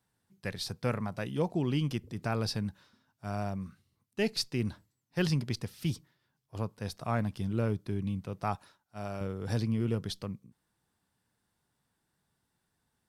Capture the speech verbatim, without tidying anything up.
Twitterissä törmätä. Joku linkitti tällaisen ähm, tekstin, helsinki piste fi osoitteesta ainakin löytyy, niin tota, äh, Helsingin yliopiston